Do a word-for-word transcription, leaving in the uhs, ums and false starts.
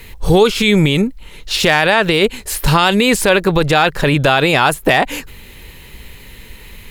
हो Chi Minh शैह्‌रै दे स्थानी सड़क-बजार खरीदारें आस्तै